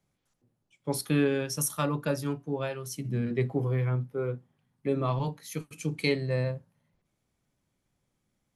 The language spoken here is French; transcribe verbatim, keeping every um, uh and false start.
Je pense que ça sera l'occasion pour elle aussi de découvrir un peu le Maroc, surtout qu'elle,